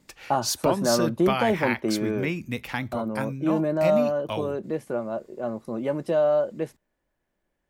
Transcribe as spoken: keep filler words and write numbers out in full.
sponsored by Hacks with me, Nick Hancock, and not any... レストランがあのそのヤムチャレス